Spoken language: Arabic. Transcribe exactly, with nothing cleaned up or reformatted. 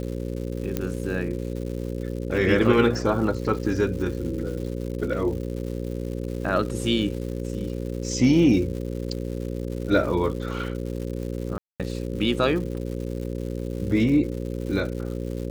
ايه ده ازاي؟ ليه غريبة طيب؟ منك صراحة انك اخترت زد في, ال- في الاول. انا قلت سي سي. سي. لا برضه. ماشي بي طيب. بي. لا.